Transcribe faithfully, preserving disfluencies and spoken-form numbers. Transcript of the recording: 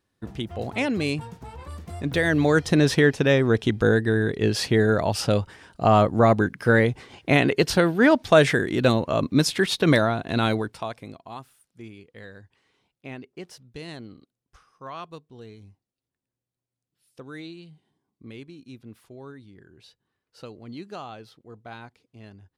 people and me. And Darren Morton is here today. Ricky Berger is here, also uh, Robert Gray. And it's a real pleasure. You know, uh, Mister Stamera and I were talking off the air, and it's been probably three, maybe even four years. So when you guys were back in